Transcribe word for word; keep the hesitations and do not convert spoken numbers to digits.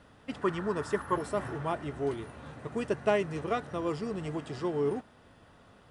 по нему на всех парусах ума и воли. Какой-то тайный враг наложил на него тяжелую руку.